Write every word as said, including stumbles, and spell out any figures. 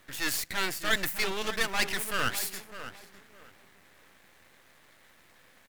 which is kind of starting to feel a little bit like your first.